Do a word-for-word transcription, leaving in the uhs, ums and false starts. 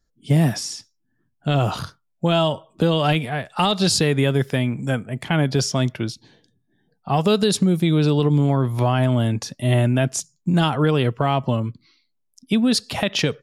Yes. Ugh. Well, Bill, I, I I'll just say the other thing that I kind of disliked was, although this movie was a little more violent, and that's not really a problem, it was ketchup